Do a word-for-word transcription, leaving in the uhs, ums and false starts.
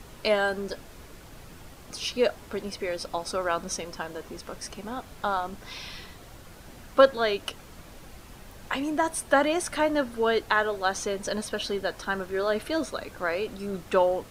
and she got Britney Spears also around the same time that these books came out. Um, but like, I mean, that's that is kind of what adolescence, and especially that time of your life, feels like, right? You don't